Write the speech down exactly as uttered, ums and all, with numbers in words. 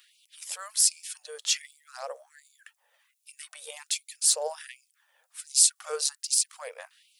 He threw himself into a chair without a word, and they began to console him for the supposed disappointment.